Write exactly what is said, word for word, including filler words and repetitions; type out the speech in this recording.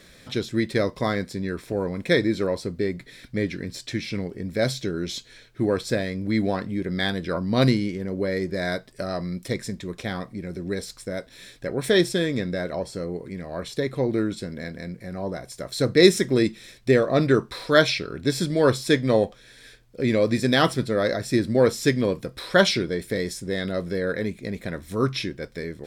Just retail clients in your four oh one k. These are also big, major institutional investors who are saying, we want you to manage our money in a way that um, takes into account, you know, the risks that, that we're facing, and that also, you know, our stakeholders and, and, and, and all that stuff. So basically, they're under pressure. This is more a signal. You know, these announcements are, I, I see as more a signal of the pressure they face than of their any any kind of virtue that they've